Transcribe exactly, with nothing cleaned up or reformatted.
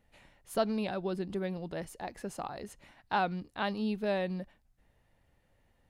suddenly I wasn't doing all this exercise. Um, and even